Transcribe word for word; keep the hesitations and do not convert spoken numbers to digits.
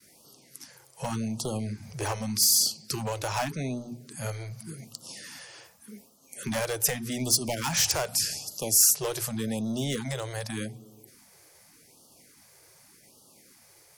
Und ähm, wir haben uns darüber unterhalten. Ähm, und er hat erzählt, wie ihn das überrascht hat, dass Leute, von denen er nie angenommen hätte,